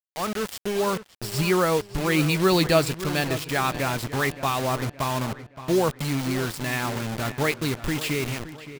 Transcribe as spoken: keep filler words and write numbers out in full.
underscore zero three. He really does a tremendous job, guys. A great follow. I've been following him for a few years now, and uh, greatly appreciate him